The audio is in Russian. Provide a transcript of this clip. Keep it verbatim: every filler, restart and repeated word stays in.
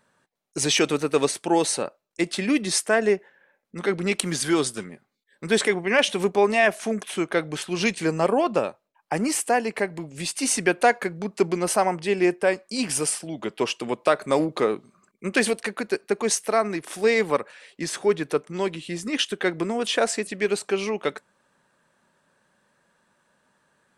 за счет вот этого спроса эти люди стали, ну, как бы некими звездами. Ну, то есть, как бы, понимаешь, что выполняя функцию, как бы, служителя народа, они стали, как бы, вести себя так, как будто бы на самом деле это их заслуга, то, что вот так наука... Ну, то есть, вот какой-то такой странный флейвор исходит от многих из них, что, как бы, ну, вот сейчас я тебе расскажу, как